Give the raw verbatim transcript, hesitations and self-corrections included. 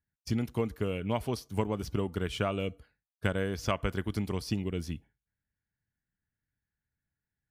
ținând cont că nu a fost vorba despre o greșeală care s-a petrecut într-o singură zi.